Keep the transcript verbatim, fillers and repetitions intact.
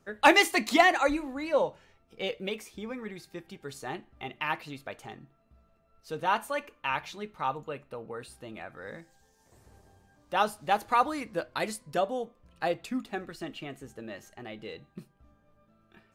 I missed again. Are you real? It makes healing reduce fifty percent and action reduce by ten. So that's like actually probably like the worst thing ever. That was, that's probably the, I just double, I had two ten percent chances to miss and I did.